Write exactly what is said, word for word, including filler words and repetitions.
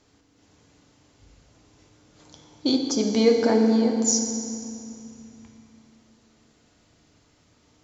и тебе конец